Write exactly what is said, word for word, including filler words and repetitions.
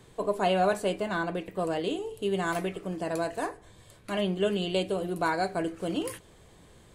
ఒక five hours అయితే నానబెట్టుకోవాలి. ఇవి నానబెట్టుకున్న తర్వాత మనం ఇందులో నీళ్ళైతే ఇవి బాగా కడుక్కొని